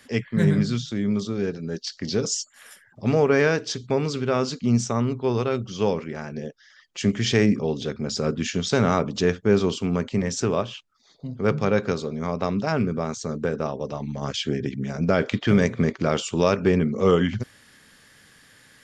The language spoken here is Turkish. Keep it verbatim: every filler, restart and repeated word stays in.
Ekmeğimizi, suyumuzu verin de çıkacağız. Ama oraya çıkmamız birazcık insanlık olarak zor yani. Çünkü şey olacak mesela düşünsene abi Jeff Bezos'un makinesi var Hı ve hı. para kazanıyor. Adam der mi ben sana bedavadan maaş vereyim yani. Der ki tüm ekmekler sular benim öl.